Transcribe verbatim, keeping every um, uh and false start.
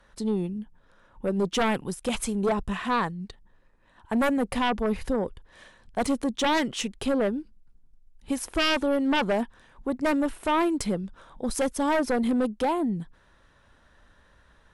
afternoon, when the giant was getting the upper hand, and then the cowboy thought that if the giant should kill him, his father and mother would never find him or set eyes on him again.